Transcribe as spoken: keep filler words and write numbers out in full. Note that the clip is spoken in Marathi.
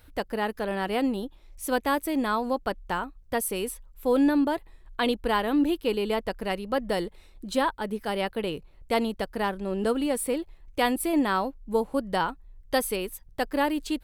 तक्रार करणाऱ्यांनी स्वतःचे नाव व पत्ता तसेच फोन नंबर आणि प्रारंभी केलेल्या तक्रारीबद्दल ज्या अधिकाऱ्याकडे त्यांनी तक्रार नोंदवली असेल त्यांचे नाव व हुद्दा तसेच तक्रारीची